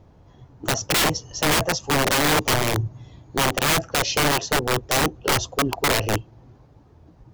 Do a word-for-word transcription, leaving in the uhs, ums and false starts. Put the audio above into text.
Després s'ha anat esfondrant lentament, mentre ha anat creixent al seu voltant l'escull coral·lí.